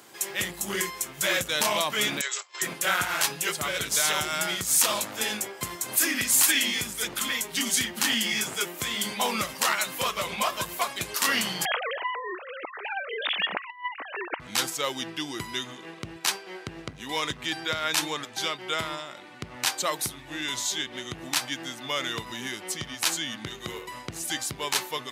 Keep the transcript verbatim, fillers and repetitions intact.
and quit that, that bumping, and dying. You Talk better show me something. T D C is the click, U G P is the theme. On the grind for the motherfucking cream. And that's how we do it, nigga. You wanna get down, you wanna jump down, talk some real shit, nigga. We get this money over here, T D C, nigga. Six motherfuckers.